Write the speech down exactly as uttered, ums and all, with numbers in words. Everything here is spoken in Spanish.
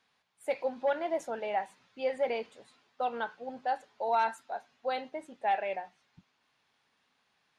Se compone de soleras, pies derechos, tornapuntas o aspas, puentes y carreras.